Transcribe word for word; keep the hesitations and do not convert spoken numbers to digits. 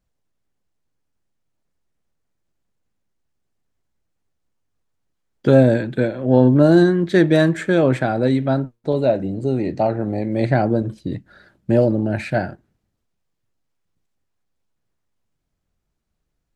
对对，我们这边 trail 啥的，一般都在林子里，倒是没没啥问题，没有那么晒。